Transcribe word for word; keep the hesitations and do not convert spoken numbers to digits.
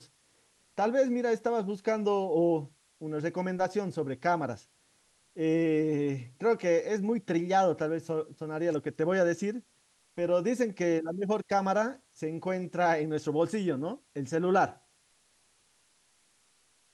Tal vez, mira, estabas buscando oh, una recomendación sobre cámaras. Eh, creo que es muy trillado, tal vez so- sonaría lo que te voy a decir, pero dicen que la mejor cámara se encuentra en nuestro bolsillo, ¿no? El celular.